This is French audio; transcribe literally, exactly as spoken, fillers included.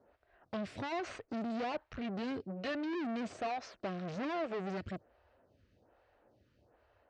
En France, il y a plus de deux mille naissances par jour. Je vous ai préparé